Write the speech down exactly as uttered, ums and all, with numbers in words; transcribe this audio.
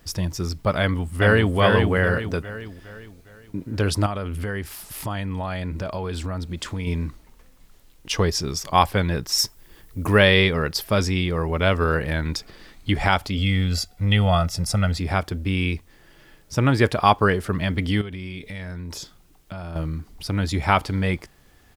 stances, but I'm very I'm well very, aware very, that very, very, very, there's not a very fine line that always runs between choices. Often it's gray or it's fuzzy or whatever, and you have to use nuance, and sometimes you have to be, sometimes you have to operate from ambiguity, and um, sometimes you have to make